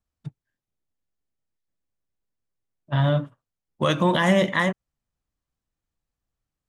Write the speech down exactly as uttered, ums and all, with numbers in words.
À, cuối cùng ai ai